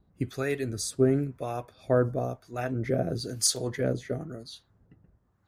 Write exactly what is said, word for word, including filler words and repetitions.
He played in the swing, bop, hard bop, Latin jazz, and soul jazz genres.